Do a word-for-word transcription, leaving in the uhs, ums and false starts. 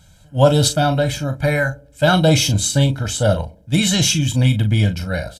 What is foundation repair? Foundations sink or settle. These issues need to be addressed.